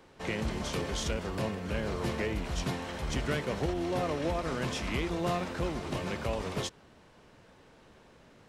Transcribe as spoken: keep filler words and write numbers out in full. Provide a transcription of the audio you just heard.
Canyon, so they set her on a narrow gauge. She drank a whole lot of water and she ate a lot of coal, and they called her the